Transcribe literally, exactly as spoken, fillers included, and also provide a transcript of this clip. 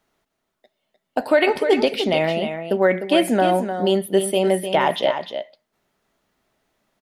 According, According to the dictionary, to the, dictionary the word, the word gizmo, gizmo means the same as gadget. gadget.